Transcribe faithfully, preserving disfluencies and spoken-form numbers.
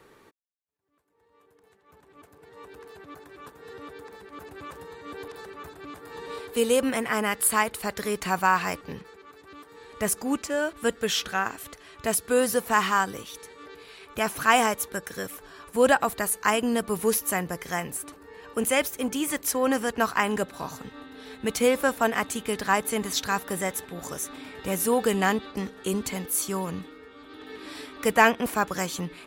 Wir leben in einer Zeit verdrehter Wahrheiten. Das Gute wird bestraft, das Böse verherrlicht. Der Freiheitsbegriff wurde auf das eigene Bewusstsein begrenzt. Und selbst in diese Zone wird noch eingebrochen. Mithilfe von Artikel dreizehn des Strafgesetzbuches, der sogenannten Intention. Gedankenverbrechen